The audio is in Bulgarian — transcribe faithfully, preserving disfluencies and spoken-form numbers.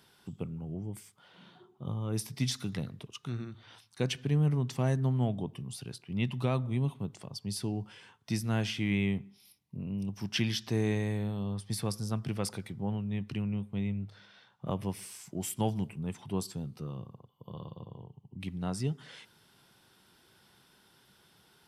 супер много в а, естетическа гледна точка. Mm-hmm. Така че, примерно, това е едно много готино средство. И ние тогава го имахме това. В смисъл, ти знаеш и м- в училище, в смисъл, аз не знам при вас как е било, но ние примерно имахме един а, в основното, не в художествената а, гимназия.